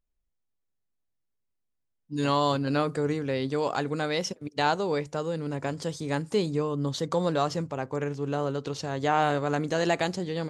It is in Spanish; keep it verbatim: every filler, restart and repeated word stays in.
No, no, no, qué horrible. Yo alguna vez he mirado o he estado en una cancha gigante y yo no sé cómo lo hacen para correr de un lado al otro. O sea, ya a la mitad de la cancha yo ya me